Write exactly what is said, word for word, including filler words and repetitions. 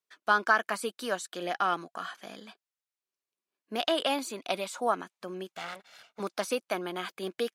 vaan karkasi kioskille aamukahveelle. Me ei ensin edes huomattu mitään, mutta sitten me nähtiin